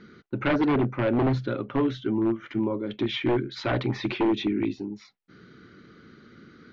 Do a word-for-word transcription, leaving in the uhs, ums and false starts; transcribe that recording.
The President and Prime Minister opposed a move to Mogadishu, citing security reasons.